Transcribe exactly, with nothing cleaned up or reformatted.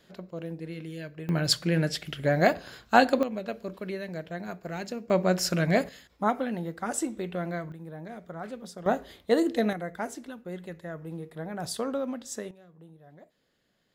போகிறேன்னு தெரியலையே அப்படின்னு மனசுக்குள்ளே நினச்சிக்கிட்டு இருக்காங்க. அதுக்கப்புறம் பார்த்தா பொற்கொடியை தான் காட்டுறாங்க. அப்போ ராஜப்பா பார்த்து சொல்கிறாங்க, மாப்பிள்ளை நீங்கள் காசிக்கு போயிட்டு வாங்க அப்படிங்கிறாங்க. அப்போ ராஜப்பா சொல்கிறா, எதுக்கிட்ட நான் காசிக்கெலாம் போயிருக்கேன் அப்படின்னு கேட்குறாங்க. நான் சொல்கிறத மட்டும் செய்யுங்க அப்படிங்கிறாங்க.